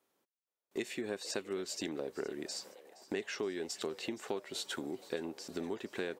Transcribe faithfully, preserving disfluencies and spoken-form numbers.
If you have several Steam libraries, make sure you install Team Fortress two and the multiplayer